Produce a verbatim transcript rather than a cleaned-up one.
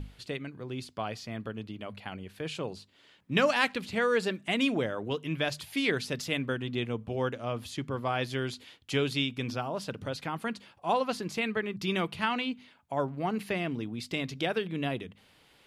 Statement released by San Bernardino County officials. No act of terrorism anywhere will invest fear, said San Bernardino Board of Supervisors Josie Gonzalez at a press conference. All of us in San Bernardino County are one family. We stand together, united.